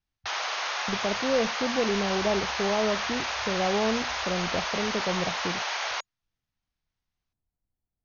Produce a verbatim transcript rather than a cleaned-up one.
El partido de fútbol inaugural jugado aquí fue Gabón frente a frente con Brasil.